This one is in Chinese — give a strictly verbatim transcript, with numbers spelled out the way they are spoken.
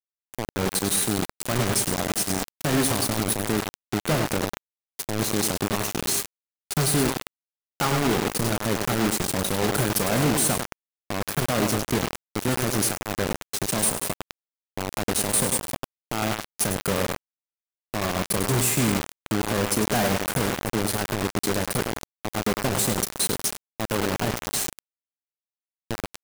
的知识关联起来，其实在日常生活中就不断的从一些小地方学习。像是当我真的开始踏入学校的时候，我可能走在路上，然后看到一间店，我就会开始想它的行销手法，然后它的销售手法，它整个呃走进去如何接待客人，或者是他如何接待客人，它的动线怎么设计，它的文案怎么写。